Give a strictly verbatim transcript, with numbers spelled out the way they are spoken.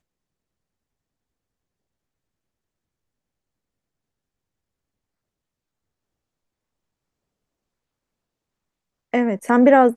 Evet, sen biraz